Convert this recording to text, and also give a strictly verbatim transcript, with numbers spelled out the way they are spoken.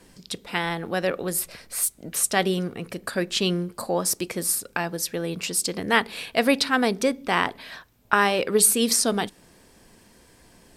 Japan, whether it was studying like a coaching course because I was really interested in that. Every time I did that, I received so much